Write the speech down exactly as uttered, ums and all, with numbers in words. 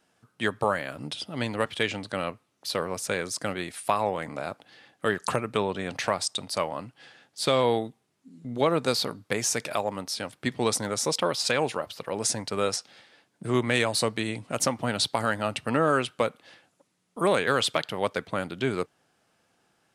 your brand. I mean, the reputation is going to sort of, let's say, is going to be following that, or your credibility and trust and so on. So what are the sort of basic elements, you know, for people listening to this? Let's start with sales reps that are listening to this, who may also be at some point aspiring entrepreneurs, but really irrespective of what they plan to do.